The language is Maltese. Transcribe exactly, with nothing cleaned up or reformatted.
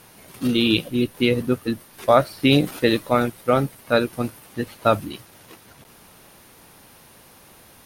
li jittieħdu fil-passi fil-konfront tal-kontestabbli.